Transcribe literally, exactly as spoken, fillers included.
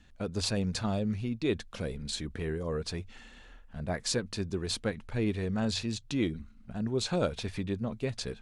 At the same time, he did claim superiority, and accepted the respect paid him as his due, and was hurt if he did not get it.